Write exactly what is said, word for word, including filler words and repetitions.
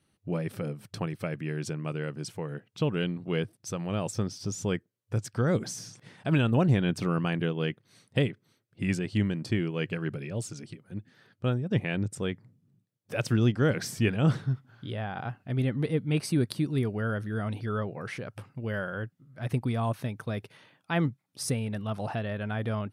wife of twenty-five years and mother of his four children with someone else. And it's just like, that's gross. I mean, on the one hand, it's a reminder like, hey, he's a human too, like everybody else is a human. But on the other hand, it's like, that's really gross, you know? Yeah. I mean, it it makes you acutely aware of your own hero worship, where I think we all think like, I'm sane and level-headed and I don't